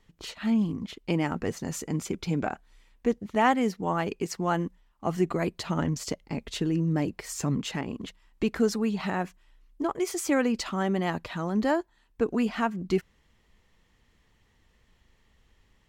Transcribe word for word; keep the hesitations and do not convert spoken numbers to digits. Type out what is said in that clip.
change in our business in September. But that is why it's one of the great times to actually make some change, because we have not necessarily time in our calendar, but we have different